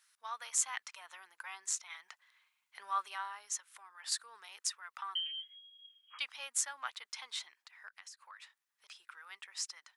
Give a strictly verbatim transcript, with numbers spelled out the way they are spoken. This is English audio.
while they sat together in the grandstand, and while the eyes of former schoolmates were upon them, she paid so much attention to her escort that he grew interested.